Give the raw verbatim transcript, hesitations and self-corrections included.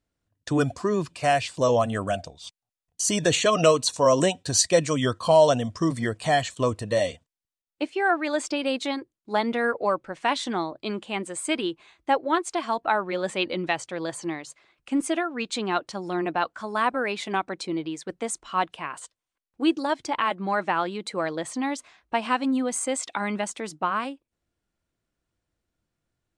to improve cash flow on your rentals. See the show notes for a link to schedule your call and improve your cash flow today. If you're a real estate agent, lender, or professional in Kansas City that wants to help our real estate investor listeners, consider reaching out to learn about collaboration opportunities with this podcast. We'd love to add more value to our listeners by having you assist our investors buy,